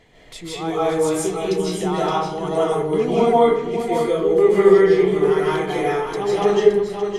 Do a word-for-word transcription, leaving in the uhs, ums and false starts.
to iOS eighteen dot one, or more, if you go over version, you will not get out.